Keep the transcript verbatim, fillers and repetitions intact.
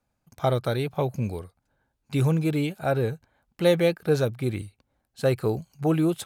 भारतारि फावखुंगुर, दिहुनगिरि आरो प्लेबेक रोजाबगिरि जायखौ बलिउड